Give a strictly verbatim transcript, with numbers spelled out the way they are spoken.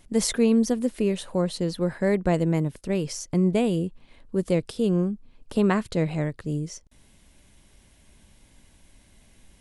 The screams of the fierce horses were heard by the men of Thrace, and they, with their king, came after Heracles.